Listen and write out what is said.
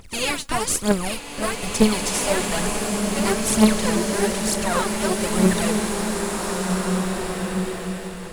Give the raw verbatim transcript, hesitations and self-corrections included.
The years passed slowly, but I continued to serve them, and at the same time grew to strong, healthy womanhood.